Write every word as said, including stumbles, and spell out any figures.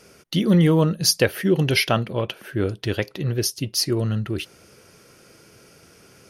Die Union ist der führende Standort für Direktinvestitionen durch